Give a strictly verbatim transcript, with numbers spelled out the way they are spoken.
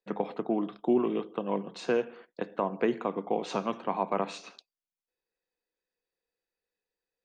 kohta kuuldud kuulujutt on olnud see, et ta on Peikaga koos ainult raha pärast.